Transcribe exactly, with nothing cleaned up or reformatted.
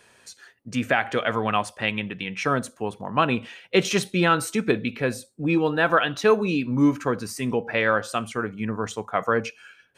de facto everyone else paying into the insurance pools more money. It's just beyond stupid, because we will never, until we move towards a single payer or some sort of universal coverage,